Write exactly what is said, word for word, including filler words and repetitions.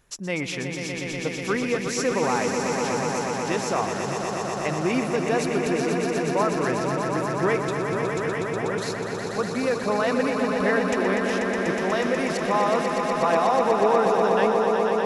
Nations, the free and civilized nations, disarm and leave the despotism and barbarism with great, great force would be a calamity compared to which the calamities caused by all the wars of the nineteenth